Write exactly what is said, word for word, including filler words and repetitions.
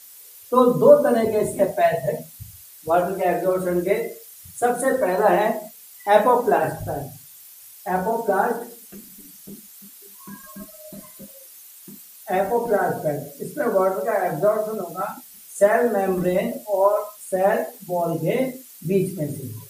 तो दो तरह के इसके पैथ है वाटर के एब्जॉर्प्शन के। सबसे पहला है apoplast path. Apoplast apoplast path इसमें वाटर का एब्जॉर्प्शन होगा सेल मेम्ब्रेन और सेल वॉल के बीच में से।